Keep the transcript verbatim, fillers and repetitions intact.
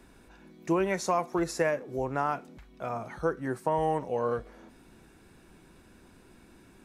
Doing a soft reset will not uh, hurt your phone or